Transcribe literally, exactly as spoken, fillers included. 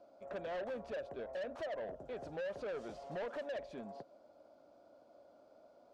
Canal Winchester and Tuttle. It's more service, more connections.